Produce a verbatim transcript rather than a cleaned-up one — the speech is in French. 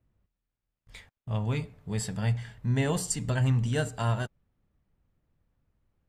Ah oui, oui, c'est vrai. Mais aussi, Brahim Diaz a